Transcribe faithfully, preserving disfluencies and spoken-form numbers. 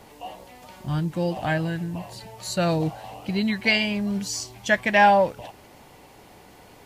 on Gold Island. So get in your games, check it out.